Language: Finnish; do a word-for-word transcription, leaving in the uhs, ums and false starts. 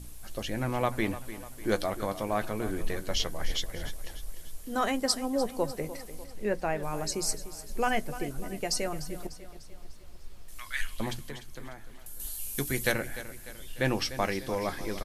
Tosiaan nämä Lapin yöt alkavat olla aika lyhyitä jo tässä vaiheessa kevättä. No entäs nuo muut kohteet yötaivaalla, siis planeettatilanne, mikä se on? No ehdottomasti tietysti tämä Jupiter-Venus-pari tuolla